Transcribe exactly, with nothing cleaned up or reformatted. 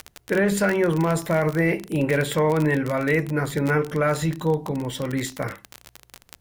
Tres años más tarde ingresó en el Ballet Nacional Clásico como solista.